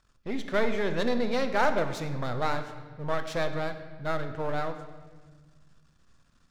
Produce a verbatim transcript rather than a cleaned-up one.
He's crazier than any Yank I've ever seen in my life, remarked Shadrach, nodding toward Alf.